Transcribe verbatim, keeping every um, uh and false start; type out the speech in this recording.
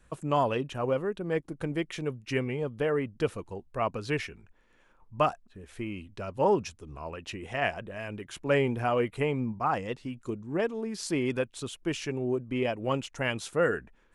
enough knowledge, however, to make the conviction of Jimmy a very difficult proposition. But if he divulged the knowledge he had, and explained how he came by it, he could readily see that suspicion would be at once transferred